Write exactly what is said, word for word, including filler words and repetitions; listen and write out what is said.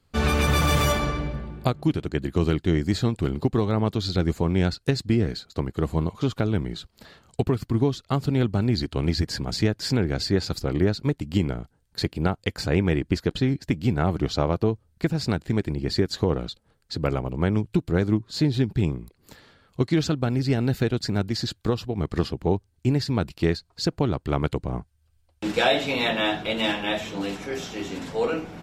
Ακούτε το κεντρικό δελτίο ειδήσεων του ελληνικού προγράμματος της ραδιοφωνίας ες μπι ες, στο μικρόφωνο Χρήστος Καλέμης. Ο Πρωθυπουργός Άνθονι Αλμπανίζη τονίζει τη σημασία της συνεργασίας της Αυστραλίας με την Κίνα. Ξεκινά εξαήμερη επίσκεψη στην Κίνα αύριο Σάββατο και θα συναντηθεί με την ηγεσία της χώρας, συμπεριλαμβανομένου του Προέδρου Σι Τζινπίνγκ. Ο κ. Αλμπανίζη ανέφερε ότι συναντήσεις πρόσωπο με πρόσωπο είναι σημαντικές σε πολλαπλά μέτωπα. Engaging in our, in our national interest is important.